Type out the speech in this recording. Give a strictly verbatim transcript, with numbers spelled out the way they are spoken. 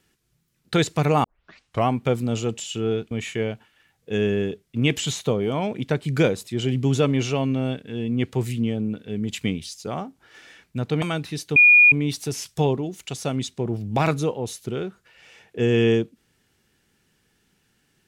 to jest parlament. Tam pewne rzeczy się nie przystoją i taki gest, jeżeli był zamierzony, nie powinien mieć miejsca. Natomiast jest to miejsce sporów, czasami sporów bardzo ostrych.